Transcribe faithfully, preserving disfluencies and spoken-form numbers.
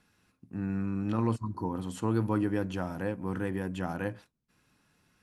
Mm, non lo so ancora, so solo che voglio viaggiare, vorrei viaggiare.